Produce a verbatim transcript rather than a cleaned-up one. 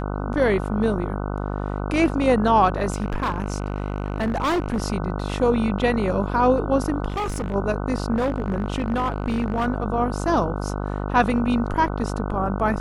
very familiar, gave me a nod as he passed, and I proceeded to show Eugenio how it was impossible that this nobleman should not be one of ourselves, having been practised upon by